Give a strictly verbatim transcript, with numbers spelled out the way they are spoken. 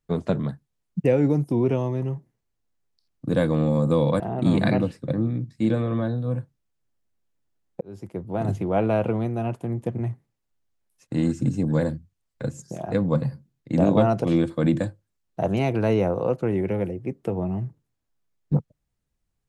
Contar más. Ya voy con tu dura más o menos. Dura como dos horas Ah, y algo, normal. así, igual sí, lo normal dura. Así que bueno, si Sí, igual la recomiendan harto en internet. sí, sí, sí, es buena. Es, es Ya, buena. ¿Y ya, tú cuál bueno, es tu película favorita? la mía es Gladiador, pero yo creo que la he visto, po, ¿no? No.